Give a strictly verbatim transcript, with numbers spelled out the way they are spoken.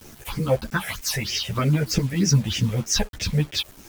hundertachtzig wandert zum wesentlichen Rezept mit